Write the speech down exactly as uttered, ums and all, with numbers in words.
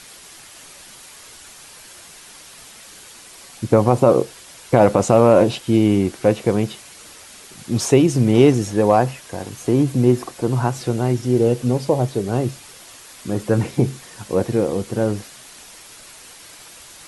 Então eu passava, cara, eu passava acho que praticamente uns seis meses, eu acho, cara, uns seis meses escutando Racionais direto, não só Racionais, mas também outra, outras.